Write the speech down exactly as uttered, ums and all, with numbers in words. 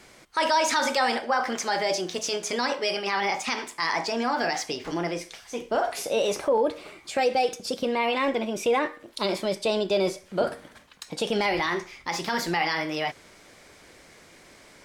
Hi guys, how's it going? Welcome to my Virgin Kitchen. Tonight we're going to be having an attempt at a Jamie Oliver recipe from one of his classic books. It is called Tray Baked Chicken Maryland, I don't know if you can see that. And it's from his Jamie Dinners book, Chicken Maryland. Actually comes from Maryland in the U S.